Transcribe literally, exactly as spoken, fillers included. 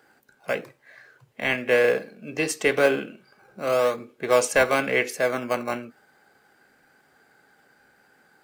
right? And uh, this table, uh, because seven eight seven one one